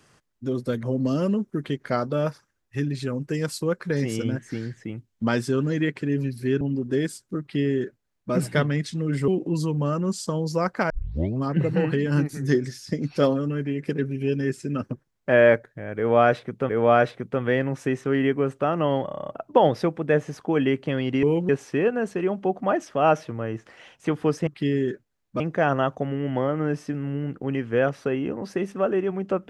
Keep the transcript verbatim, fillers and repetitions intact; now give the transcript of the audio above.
Deus romano, porque cada religião tem a sua crença, Sim, né? sim, sim. Mas eu não iria querer viver num mundo desse, porque basicamente no jogo os humanos são os lacaios. Vão lá pra morrer antes deles. Então eu não iria querer viver nesse, não. É, cara, eu acho que eu, tam- eu acho que eu também não sei se eu iria gostar, não. Ah, Bom, se eu pudesse escolher quem eu iria Jogo, ser, né, seria um pouco mais fácil, mas se eu fosse porque reencarnar como um humano nesse mun- universo aí, eu não sei se valeria muito a